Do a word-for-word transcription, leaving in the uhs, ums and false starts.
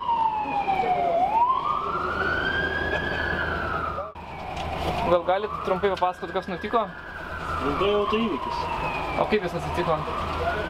Gal galit trumpai papasakoti, kas nutiko? Ilgai autoįvykis. O kaip jis atsitiko?